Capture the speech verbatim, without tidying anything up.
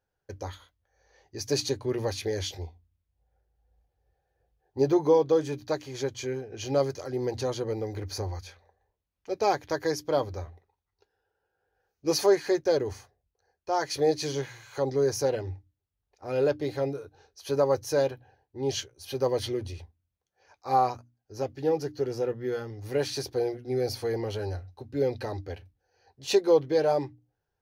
Jesteście kurwa śmieszni. Niedługo dojdzie do takich rzeczy, że nawet alimenciarze będą grypsować. No tak, taka jest prawda. Do swoich hejterów. Tak, śmiejecie, że handluję serem. Ale lepiej sprzedawać ser niż sprzedawać ludzi. A za pieniądze, które zarobiłem, wreszcie spełniłem swoje marzenia. Kupiłem kamper. Dzisiaj go odbieram